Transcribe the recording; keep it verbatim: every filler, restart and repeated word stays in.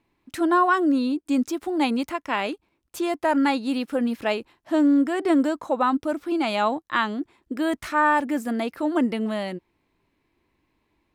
थुनआव आंनि दिन्थिफुंनायनि थाखाय थियेटार नायगिरिफोरनिफ्राय होंगो दोंगो खबामफोर फैनायाव आं गोथार गोजोन्नायखौ मोनदोंमोन।